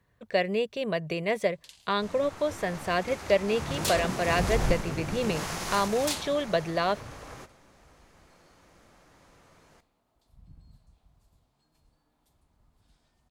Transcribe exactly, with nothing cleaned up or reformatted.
करने के मद्देनजर आंकड़ों को संसाधित करने की परंपरागत गतिविधि में आमूलचूल बदलाव